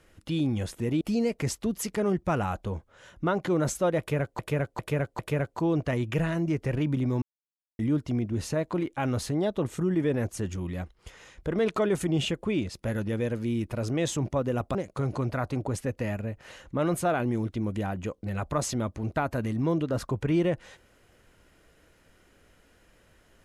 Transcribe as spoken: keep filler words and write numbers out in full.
tigno, steritine che stuzzicano il palato, ma anche una storia che, racc- che, racc- che, racc- che racconta i grandi e terribili momenti che negli ultimi due secoli hanno segnato il Friuli Venezia Giulia. Per me il Collio finisce qui, spero di avervi trasmesso un po' della passione che ho incontrato in queste terre, ma non sarà il mio ultimo viaggio. Nella prossima puntata del Mondo da scoprire